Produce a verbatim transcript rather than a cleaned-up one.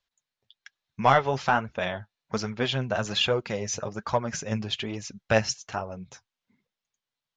Marvel Fanfare was envisioned as a showcase of the comics industry's best talent.